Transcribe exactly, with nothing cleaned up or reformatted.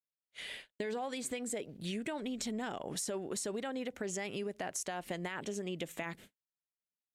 There's all these things that you don't need to know. So, so we don't need to present you with that stuff, and that doesn't need to fact